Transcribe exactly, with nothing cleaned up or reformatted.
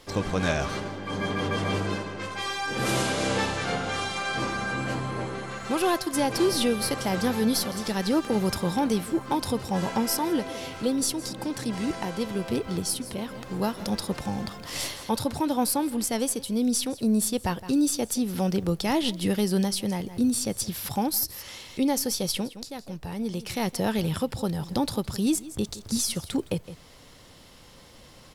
Entrepreneur. Bonjour à toutes et à tous, je vous souhaite la bienvenue sur Dig Radio pour votre rendez-vous Entreprendre Ensemble, l'émission qui contribue à développer les super pouvoirs d'entreprendre. Entreprendre Ensemble, vous le savez, c'est une émission initiée par Initiative Vendée Bocage du réseau national Initiative France, une association qui accompagne les créateurs et les repreneurs d'entreprises et qui, qui surtout est